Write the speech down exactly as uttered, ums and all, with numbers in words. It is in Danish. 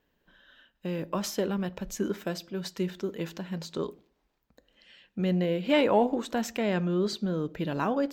Øh, også selvom at partiet først blev stiftet efter hans død. Men øh, her i Aarhus, der skal jeg mødes med Peter Lauritz,